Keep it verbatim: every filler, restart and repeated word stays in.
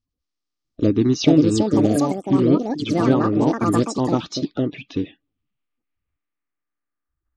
La démission de Nicolas Hulot du gouvernement en est en partie imputée.